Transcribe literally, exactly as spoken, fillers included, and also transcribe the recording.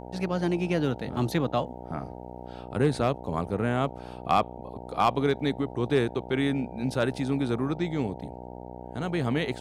इसके पास जाने की क्या जरूरत है, हमसे बताओ। हाँ अरे साहब कमाल कर रहे हैं आप आप आप अगर इतने इक्विप्ड होते तो फिर इन, इन सारी चीज़ों की ज़रूरत ही क्यों होती है ना भाई। हमें